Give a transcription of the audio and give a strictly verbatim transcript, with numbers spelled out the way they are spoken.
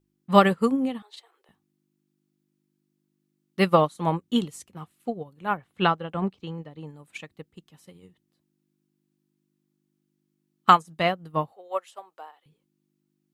Var det hunger han kände? Det var som om ilskna fåglar fladdrade omkring där inne och försökte picka sig ut. Hans bädd var hård som berg.